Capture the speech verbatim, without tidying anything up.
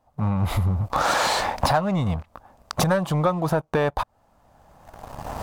음, 장은희님, 지난 중간고사 때